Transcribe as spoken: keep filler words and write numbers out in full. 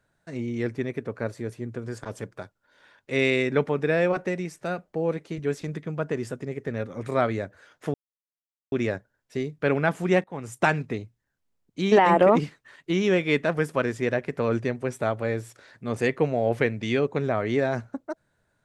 y él tiene que tocar sí o sí, entonces acepta. Eh, lo pondría de baterista porque yo siento que un baterista tiene que tener rabia, furia, ¿sí? Pero una furia constante. Y, en, Claro. y, y Vegeta pues pareciera que todo el tiempo está pues, no sé, como ofendido con la vida.